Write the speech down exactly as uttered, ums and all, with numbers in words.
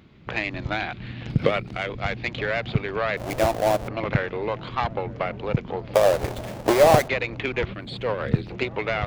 pain in that. But I, I think you're absolutely right. We don't want the military to look hobbled by political authorities. We are getting two different stories. The people down